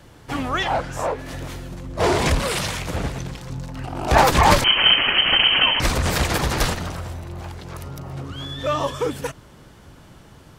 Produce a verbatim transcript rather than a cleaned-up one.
Rims! Oh,